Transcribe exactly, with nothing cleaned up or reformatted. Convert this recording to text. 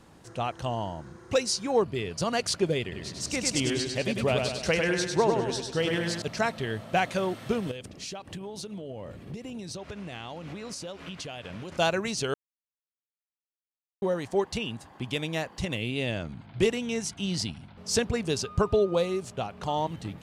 dot com. Place your bids on excavators, skid steers, heavy trucks, trailers, rollers, graders, a tractor, backhoe, boom lift, shop tools, and more. Bidding is open now, and we'll sell each item without a reserve February fourteenth, beginning at ten A M Bidding is easy. Simply visit purple wave dot com to